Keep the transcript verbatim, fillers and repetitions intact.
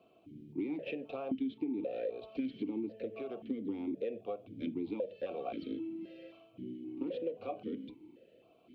Reaction time to stimuli is tested on this computer program input and result analyzer. Personal comfort